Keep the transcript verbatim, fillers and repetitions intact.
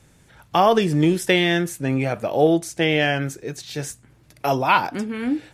all these new stands, then you have the old stands. It's just a lot. Mm-hmm.